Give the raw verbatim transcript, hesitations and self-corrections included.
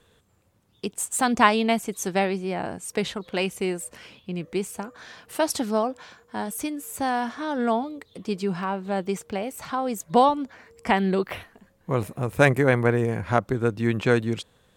It's Santa Ines. It's a very uh, special place in Ibiza. First of all, uh, since uh, how long did you have uh, this place? How is Born can look? Well, uh, thank you. I'm very happy that you enjoyed your